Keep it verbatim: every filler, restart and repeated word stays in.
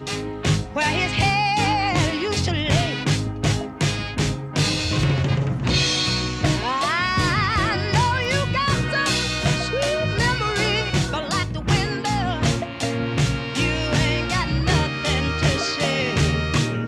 where his head used to lay. I know you got some sweet memory, but like the window, you ain't got nothing to say.